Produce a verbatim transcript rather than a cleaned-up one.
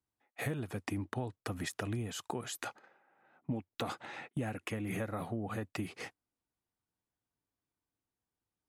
Helvetin polttavista lieskoista. Mutta, järkeili herra Huu heti,